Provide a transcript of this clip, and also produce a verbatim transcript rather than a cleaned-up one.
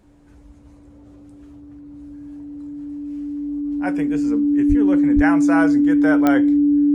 I think this is a, if you're looking to downsize and get that like